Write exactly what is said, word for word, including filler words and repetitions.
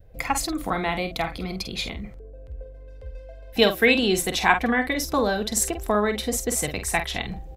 Custom formatted documentation. Feel free to use the chapter markers below to skip forward to a specific section.